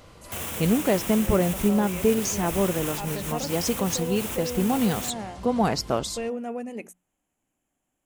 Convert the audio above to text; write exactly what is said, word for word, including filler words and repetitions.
que nunca estén por encima del sabor de los mismos y así conseguir testimonios como estos. Fue una buena elección.